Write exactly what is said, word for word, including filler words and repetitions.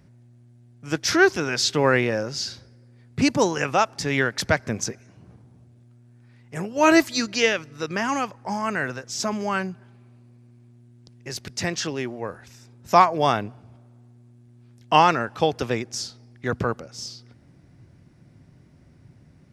The truth of this story is people live up to your expectancy. And what if you give the amount of honor that someone is potentially worth? Thought one, honor cultivates your purpose.